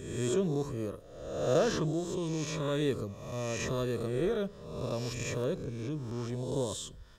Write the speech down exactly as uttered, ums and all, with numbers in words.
живут человеком, а человека эра, потому что человек принадлежит Божьему классу.